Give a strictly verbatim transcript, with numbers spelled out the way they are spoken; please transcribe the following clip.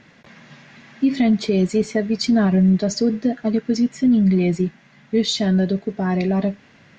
I francesi si avvicinarono da sud alle posizioni inglesi, riuscendo ad occupare l'area